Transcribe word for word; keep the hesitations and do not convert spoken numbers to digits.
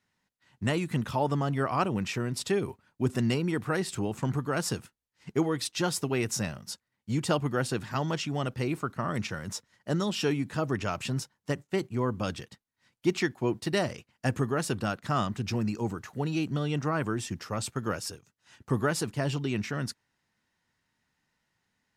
Now you can call them on your auto insurance too with the Name Your Price tool from Progressive. It works just the way it sounds. You tell Progressive how much you want to pay for car insurance, and they'll show you coverage options that fit your budget. Get your quote today at Progressive dot com to join the over twenty-eight million drivers who trust Progressive. Progressive Casualty Insurance.